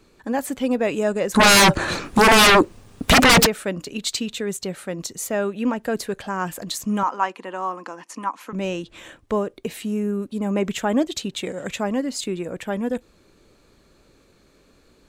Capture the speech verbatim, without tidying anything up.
And that's the thing about yoga as well. You know, people are different. Each teacher is different. So you might go to a class and just not like it at all and go, that's not for me. But if you, you know, maybe try another teacher or try another studio or try another